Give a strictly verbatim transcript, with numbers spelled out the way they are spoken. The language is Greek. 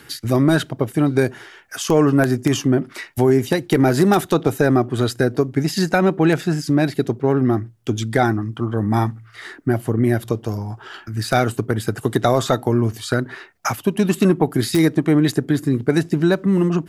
δομές που απευθύνονται σε όλους να ζητήσουμε βοήθεια. Και μαζί με αυτό το θέμα που σας θέτω, επειδή συζητάμε πολύ αυτές τις μέρες και το πρόβλημα των Τζιγκάνων, των Ρωμά, με αφορμή αυτό το δυσάρεστο περιστατικό και τα όσα ακολούθησαν, αυτού του είδους την υποκρισία για την οποία μιλήσατε πριν στην εκπαίδευση, τη βλέπουμε νομίζω